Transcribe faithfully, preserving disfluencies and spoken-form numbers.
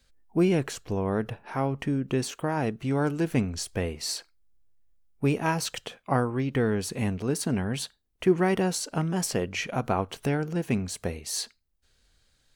we explored how to describe your living space. We asked our readers and listeners to write us a message about their living space.